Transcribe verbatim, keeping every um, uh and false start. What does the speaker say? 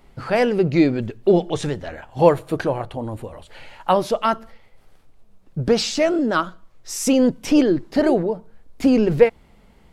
själv Gud och, och så vidare har förklarat honom för oss. Alltså att bekänna sin tilltro till vem